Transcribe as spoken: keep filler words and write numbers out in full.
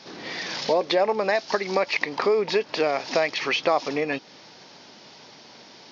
Well, gentlemen, that pretty much concludes it. Uh, thanks for stopping in and